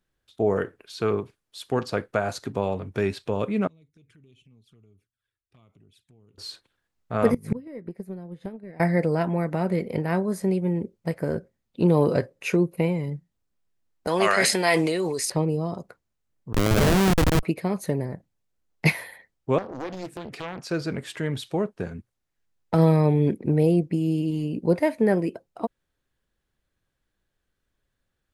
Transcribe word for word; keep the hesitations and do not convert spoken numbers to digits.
sport. So sports like basketball and baseball, you know, like the traditional sort of popular sports. But it's Um, weird because when I was younger, I heard a lot more about it, and I wasn't even like a, you know, a true fan. The only All right. person I knew was Tony Hawk, but I right. don't even know if he counts or not. Well, what do you think counts as an extreme sport then? Um, maybe, well, definitely.